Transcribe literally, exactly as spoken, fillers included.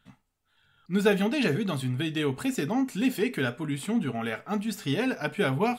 Nous avions déjà vu dans une vidéo précédente l'effet que la pollution durant l'ère industrielle a pu avoir